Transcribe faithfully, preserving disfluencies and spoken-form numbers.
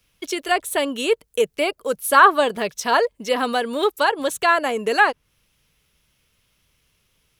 चलचित्रक सङ्गीत एतेक उत्साहवर्धक छल जे हमर मुँह पर मुस्कान आनि देलक।